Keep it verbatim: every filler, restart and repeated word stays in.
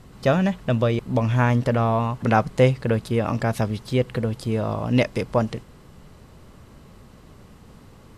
chớ nè làm bởi bằng hai ta đo bần đảo tê cái đồ chia ông ca sạp chiết cái đồ chia nẹp về pon